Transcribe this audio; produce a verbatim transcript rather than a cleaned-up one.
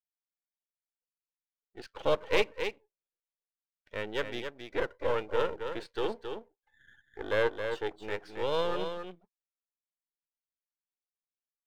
is called egg, egg. And yeah, be, be get going the crystal. Okay, let's check next one.